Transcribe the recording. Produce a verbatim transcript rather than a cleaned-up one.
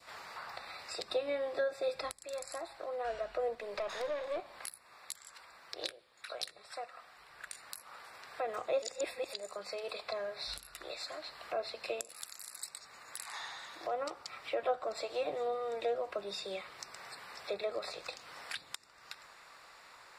Si tienen dos de estas piezas, una la pueden pintar de verde y pueden hacerlo. Bueno, es difícil de conseguir estas piezas, así que bueno, yo las conseguí en un Lego Policía de Lego City.